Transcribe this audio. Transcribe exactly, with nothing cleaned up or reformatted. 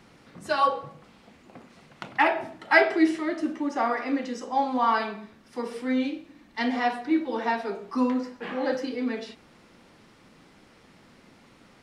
So I, I prefer to put our images online for free and have people have a good quality image.